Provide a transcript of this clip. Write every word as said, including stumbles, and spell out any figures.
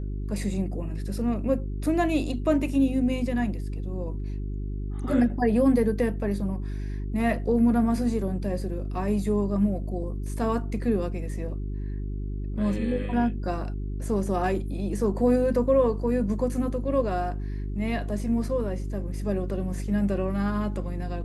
が主人公なんですけど、その、まあ、そんなに一般的に有名じゃないんですけど、でもやっぱり読んでるとやっぱりそのね、大村益次郎に対する愛情がもうこう伝わってくるわけですよ。もうそれがなんかそうそうあいそうこういうところこういう武骨なところがね、私もそうだし多分司馬遼太郎も好きなんだろうなと思いながら